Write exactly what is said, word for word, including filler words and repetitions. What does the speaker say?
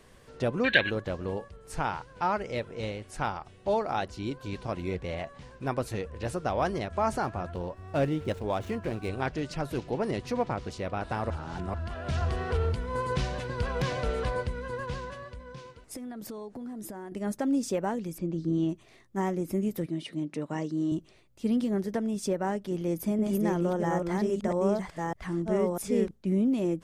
ดับเบิลยู ดับเบิลยู ดับเบิลยู ดอท อาร์ เอฟ เอ ดอท โอ อาร์ จี จีทอลิเวเบนับถือรัศดาวันเนี่ยป้าสัมผัสตัวอริยทว่าชุนจงเก่งอาจจะชัดสุดกว่าเนี่ยชุบผ่าตัวเสียบาตารหานอซึ่งนำโซ่กุ้งคำสั่งที่การสตัมนี่เสียบาลิเซนดีงานลิเซนดีตัวอย่างช่วยจุกายที่ริ่งการสตัมนี่เสียบากิลิเซนดีน่าโลลาทาริโตทางเบอร์ที่ดูเนี่ย